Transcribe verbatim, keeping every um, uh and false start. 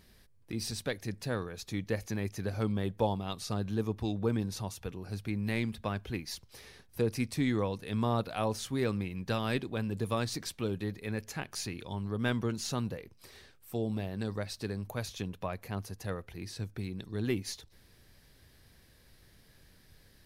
The suspected terrorist who detonated a homemade bomb outside Liverpool Women's Hospital has been named by police. thirty-two-year-old Imad al-Suailmin died when the device exploded in a taxi on Remembrance Sunday. Four men arrested and questioned by counter-terror police have been released.